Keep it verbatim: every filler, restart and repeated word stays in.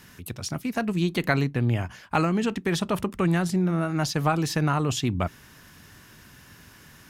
και τα συναφή, θα του βγει και καλή ταινία. Αλλά νομίζω ότι περισσότερο αυτό που τον νοιάζει είναι να σε βάλει σε ένα άλλο σύμπαν.